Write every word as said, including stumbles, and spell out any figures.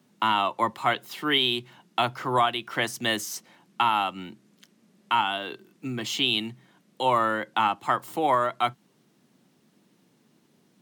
uh, or part three, a Karate Christmas um, uh, machine, or uh, part four, a